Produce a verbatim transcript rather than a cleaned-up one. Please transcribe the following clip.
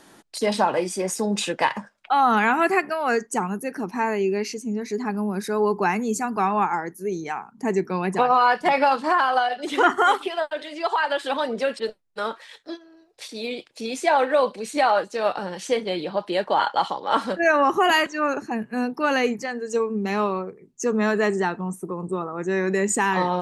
缺少了一些松弛感。嗯，然后他跟我讲的最可怕的一个事情就是，他跟我说我管你像管我儿子一样，他就跟我讲。哇，太可怕了！你你听到这句话的时候，你就只能嗯皮皮笑肉不笑，就嗯谢谢，以后别管了好吗？对，我后来就很嗯，过了一阵子就没有就没有在这家公司工作了，我觉得有点吓人。